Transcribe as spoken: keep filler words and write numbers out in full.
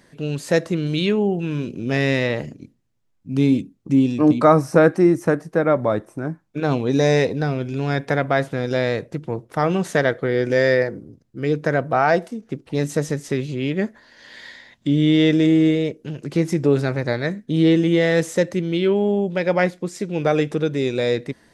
com sete mil é, de, de, Um de- carro sete sete terabytes, né? Não, ele é. Não, ele não é terabyte, não. Ele é. Tipo, falando sério, a coisa, ele é meio terabyte, tipo quinhentos e sessenta e seis gigas. E ele. quinhentos e doze, na verdade, né? E ele é sete mil megabytes por segundo, a leitura dele. É tipo.